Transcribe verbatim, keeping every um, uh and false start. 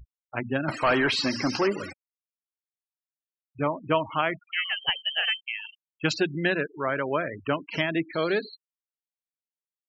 Identify your sin completely. Don't don't hide. Just admit it right away. Don't candy coat it.